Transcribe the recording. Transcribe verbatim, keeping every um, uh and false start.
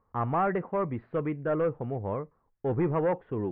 আমাৰ দেশৰ বিশ্ববিদ্যালয়সমূহৰ অভিভাৱক স্বৰূপ